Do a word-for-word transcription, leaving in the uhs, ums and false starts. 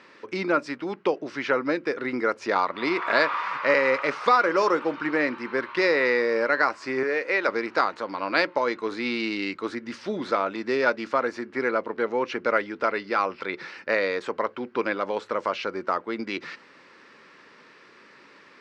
Innanzitutto ufficialmente ringraziarli eh, e, e fare loro i complimenti, perché ragazzi è, è la verità, insomma non è poi così, così diffusa l'idea di fare sentire la propria voce per aiutare gli altri, eh, soprattutto nella vostra fascia d'età, quindi